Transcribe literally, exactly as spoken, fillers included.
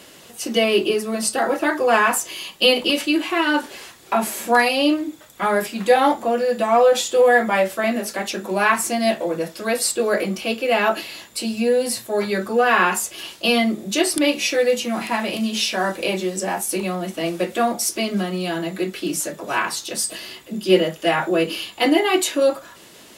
Today is we're going to start with our glass, and if you have a frame, or if you don't, go to the dollar store and buy a frame that's got your glass in it, or the thrift store, and take it out to use for your glass. And just make sure that you don't have any sharp edges. That's the only thing. But don't spend money on a good piece of glass. Just get it that way. And then I took